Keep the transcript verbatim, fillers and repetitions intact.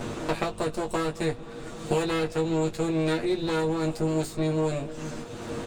حق تقاته ولا تموتن إلا وأنتم مسلمون.